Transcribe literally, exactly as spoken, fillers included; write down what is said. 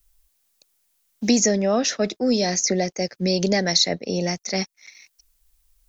Bizonyos, hogy újjászületek még nemesebb életre.